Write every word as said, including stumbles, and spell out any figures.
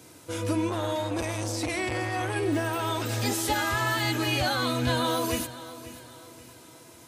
The moment's here and now. Inside we all know we've